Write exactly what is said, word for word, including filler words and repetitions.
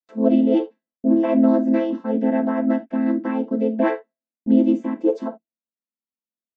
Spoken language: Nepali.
छोरीले उनलाई नजनाई हैदराबादमा काम पाएको देख्दा मेरी साथी छ